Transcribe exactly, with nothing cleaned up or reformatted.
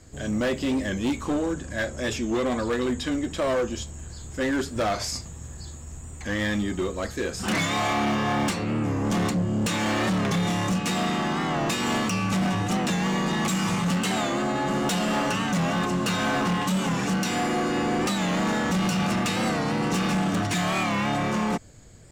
and making an E chord as you would on a regularly tuned guitar, just fingers thus, and you do it like this.